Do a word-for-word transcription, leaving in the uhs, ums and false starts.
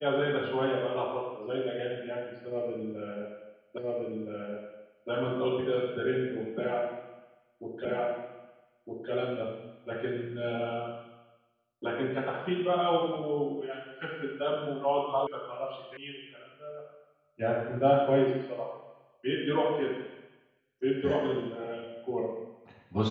فيها زايدة شوية بقالها فترة، زايدة جامد يعني بسبب ال بسبب ال زي ما انت قلت كده الترند وبتاع والكلام والكلام ده. لكن لكن كتحفيل بقى و- ويعني وخفة دم ونقعد نأجر ما اعرفش كمين والكلام ده، لا. يعني ده كويس بصراحة، بيدي روح كده، بيدي روح للكورة. بص